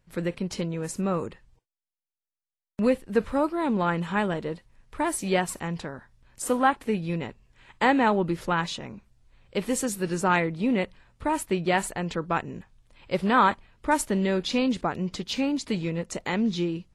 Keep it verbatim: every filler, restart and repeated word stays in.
for the continuous mode. With the program line highlighted, press Yes Enter. Select the unit. M L will be flashing. If this is the desired unit, press the Yes Enter button. If not, press the No Change button to change the unit to M G